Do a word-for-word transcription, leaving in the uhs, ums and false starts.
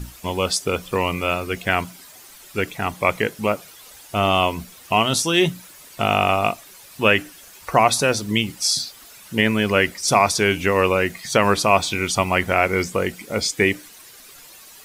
unless they're throwing the the camp the camp bucket. But um, honestly, uh, like processed meats, mainly like sausage or like summer sausage or something like that, is like a staple.